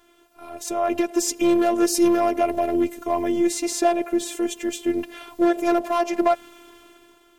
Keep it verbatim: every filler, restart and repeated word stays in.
Uh, so I get this email, this email I got about a week ago. I'm a U C Santa Cruz first year student working on a project about